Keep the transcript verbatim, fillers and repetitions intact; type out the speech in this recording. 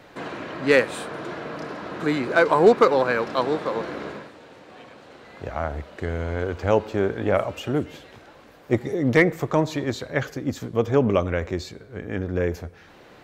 Yes, please. I, I hope it will help. I hope it will help. Ja, ik, uh, het helpt je. Ja, absoluut. Ik, ik denk vakantie is echt iets wat heel belangrijk is in het leven.